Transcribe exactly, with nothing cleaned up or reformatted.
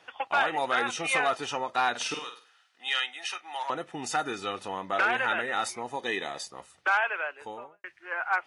خب آقای مابعدیشون صحبت شما قطع شد. میانگین شد ماهانه پانصد هزار تومان برای بله همه بله. اصناف و غیر اصناف. بله بله. خب